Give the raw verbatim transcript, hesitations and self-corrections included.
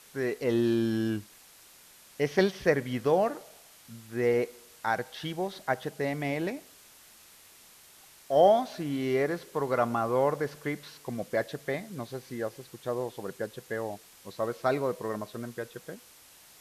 el, es el servidor de archivos H T M L, o si eres programador de scripts como P H P, no sé si has escuchado sobre P H P o, o sabes algo de programación en P H P.